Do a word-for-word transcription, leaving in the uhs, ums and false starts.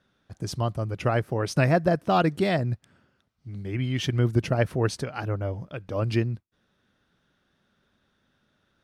this month on the Triforce. And I had that thought again. Maybe you should move the Triforce to, I don't know, a dungeon.